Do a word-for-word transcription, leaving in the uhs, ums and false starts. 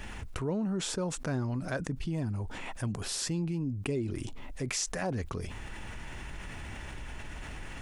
thrown herself down at the piano and was singing gaily, ecstatically.